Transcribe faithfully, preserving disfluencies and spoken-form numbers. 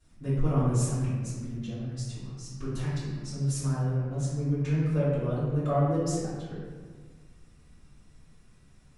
They put on this semblance of being generous to us, and protecting us, and of smiling on us, and we would drink their blood and lick our lips after it.